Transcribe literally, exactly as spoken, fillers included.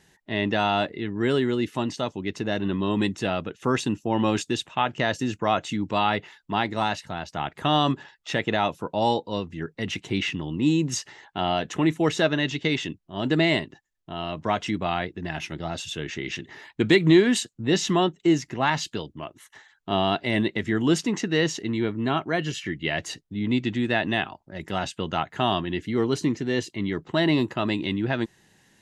And uh, it really, really fun stuff. We'll get to that in a moment. Uh, but first and foremost, this podcast is brought to you by my glass class dot com. Check it out for all of your educational needs. Uh, twenty-four seven education on demand. Uh, brought to you by the National Glass Association. The big news this month is Glass Build Month. Uh, and if you're listening to this and you have not registered yet, you need to do that now at glass build dot com. And if you are listening to this and you're planning on coming and you haven't